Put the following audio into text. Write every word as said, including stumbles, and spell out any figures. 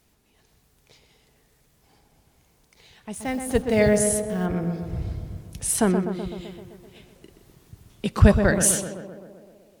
I sense that there's um, some equippers